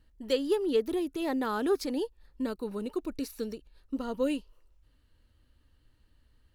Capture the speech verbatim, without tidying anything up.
దెయ్యం ఎదురైతే అన్న ఆలోచనే నాకు వణుకు పుట్టిస్తుంది, బాబోయ్.